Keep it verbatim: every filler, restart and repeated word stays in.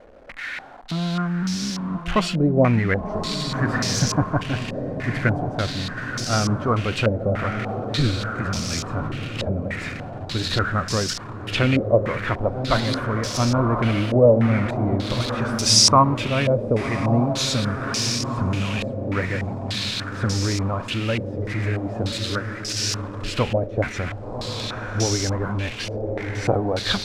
Um, possibly one new entry. It depends what's happening. Um, joined by Tony Carver, who is on later tonight with his Coconut Grove. Tony, I've got a couple of bangers for you. I know they're going to be well known to you, but just the sun today, I thought it needs some, some nice reggae, some really nice late sixties, early seventies reggae. Stop my chatter. What are we going to go next? So, uh,